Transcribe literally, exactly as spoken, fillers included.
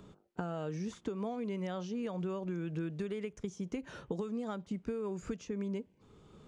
à justement une énergie en dehors de, de, de l'électricité, revenir un petit peu au feu de cheminée?